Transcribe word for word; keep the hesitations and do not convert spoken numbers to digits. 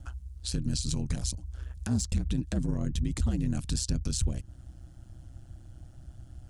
said Missus Oldcastle. "Ask Captain Everard to be kind enough to step this way."